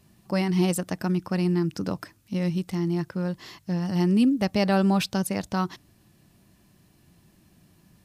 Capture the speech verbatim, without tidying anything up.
olyan helyzetek, amikor én nem tudok hitel nélkül lenni, de például most azért a